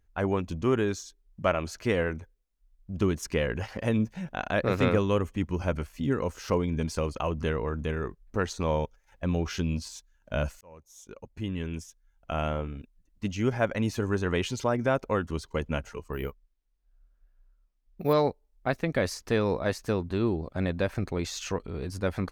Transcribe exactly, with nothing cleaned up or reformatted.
I want to do this, but I'm scared. Do it scared. And I, mm-hmm. I think a lot of people have a fear of showing themselves out there, or their personal emotions, uh, thoughts, opinions. Um, did you have any sort of reservations like that, or it was quite natural for you? Well, I think I still I still do, and it definitely str- it's definitely